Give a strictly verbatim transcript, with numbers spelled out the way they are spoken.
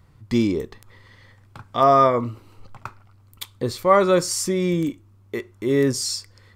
did. Um, as far as I see, it is